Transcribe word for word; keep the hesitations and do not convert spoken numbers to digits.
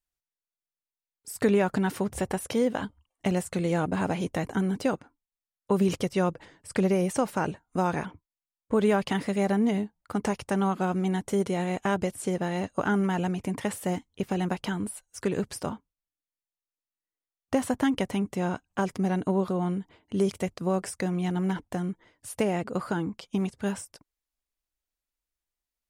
Skulle jag kunna fortsätta skriva eller skulle jag behöva hitta ett annat jobb? Och vilket jobb skulle det i så fall vara? Borde jag kanske redan nu kontakta några av mina tidigare arbetsgivare och anmäla mitt intresse ifall en vakans skulle uppstå? Dessa tankar tänkte jag allt medan oron, likt ett vågskum genom natten, steg och sjönk i mitt bröst.